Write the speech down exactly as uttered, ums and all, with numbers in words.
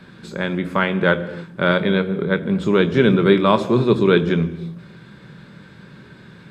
And we find that uh, in, a, in Surah Jinn, in the very last verses of Surah Jinn,